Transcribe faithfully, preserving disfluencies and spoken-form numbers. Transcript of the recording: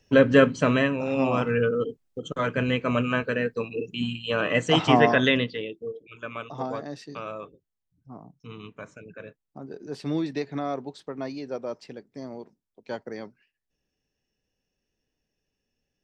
मतलब जब समय हो और हाँ कुछ और करने का मन ना करे तो मूवी या ऐसे ही चीजें कर हाँ लेनी चाहिए जो मतलब मन को हाँ बहुत ऐसे। अ, हाँ हम्म, प्रसन्न करे। हाँ ज- जैसे मूवीज देखना और बुक्स पढ़ना ये ज्यादा अच्छे लगते हैं, और तो क्या करें अब।